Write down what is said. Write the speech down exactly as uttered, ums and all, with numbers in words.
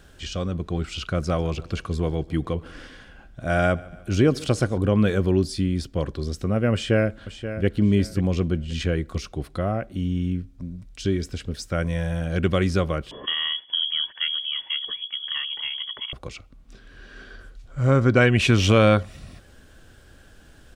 ciszony, bo komuś przeszkadzało, że ktoś kozłował piłką. Żyjąc w czasach ogromnej ewolucji sportu, zastanawiam się, w jakim miejscu może być dzisiaj koszykówka i czy jesteśmy w stanie rywalizować w kosza. Wydaje mi się, że